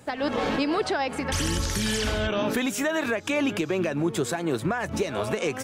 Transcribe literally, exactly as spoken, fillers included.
Salud y mucho éxito. Felicidades, Raquel, y que vengan muchos años más llenos de éxito.